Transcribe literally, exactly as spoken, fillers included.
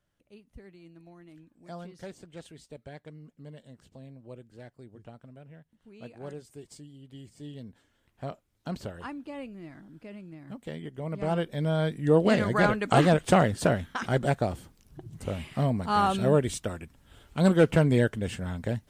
eight thirty in the morning. Which Ellen, is, can I suggest we step back a minute and explain what exactly we're talking about here? We like, what is the C E D C and how? I'm sorry. I'm getting there. I'm getting there. Okay, you're going about yeah. it in uh, your way. In a I got it. I got it. Sorry, sorry. I back off. Sorry. Oh my gosh, um, I already started. I'm going to go turn the air conditioner on, okay?